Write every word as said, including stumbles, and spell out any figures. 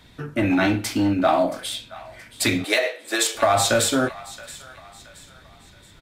nineteen dollars. To get this processor,